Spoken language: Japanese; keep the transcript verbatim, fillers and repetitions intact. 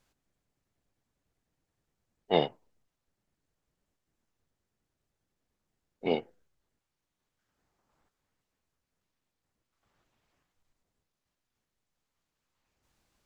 ええ、ええ、